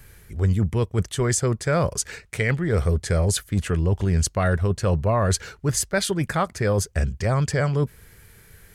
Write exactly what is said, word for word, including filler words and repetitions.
when you book with Choice Hotels. Cambria Hotels feature locally inspired hotel bars with specialty cocktails and downtown locations.